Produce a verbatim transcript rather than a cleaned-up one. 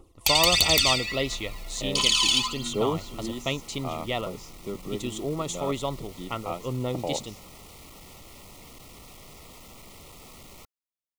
The far-off outline of Glacier, seen against the eastern sky, has a faint tinge of yellow. It is almost horizontal and of unknown distance.